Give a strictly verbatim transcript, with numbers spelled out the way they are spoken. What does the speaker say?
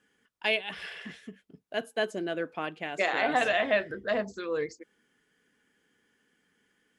I that's that's another podcast. Yeah, I had I had I have similar experience.